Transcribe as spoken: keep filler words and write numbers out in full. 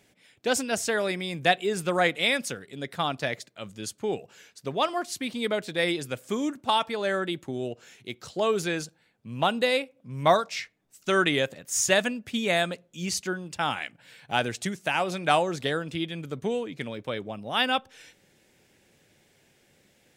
doesn't necessarily mean that is the right answer in the context of this pool. So the one we're speaking about today is the food popularity pool. It closes Monday, March thirtieth at seven p.m. Eastern Time. Uh, there's two thousand dollars guaranteed into the pool. You can only play one lineup.